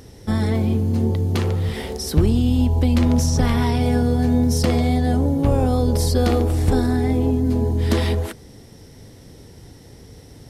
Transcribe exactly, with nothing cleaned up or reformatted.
Sweeping silence in a world so fine.